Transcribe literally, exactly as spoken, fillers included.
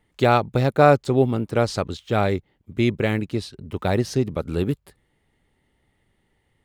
کیٛاہ بہٕ ہیٚکا ژُۄہُ منٛترٛا سبٕز چاے بییٚہِ بریٚنڑ کِس دُکارِ سۭتۍ بدلٲوَتھ؟